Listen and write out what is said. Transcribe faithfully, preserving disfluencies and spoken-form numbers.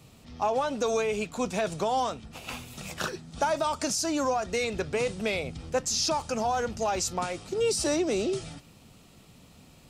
I wonder where he could have gone. Dave, I can see you right there in the bed, man. That's a shocking hiding place, mate. Can you see me?